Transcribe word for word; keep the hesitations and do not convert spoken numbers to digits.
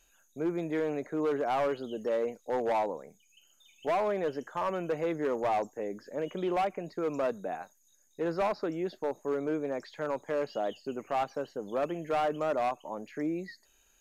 moving during the cooler hours of the day, or wallowing. Wallowing is a common behavior of wild pigs, and it can be likened to a mud bath. It is also useful for removing external parasites through the process of rubbing dried mud off on trees,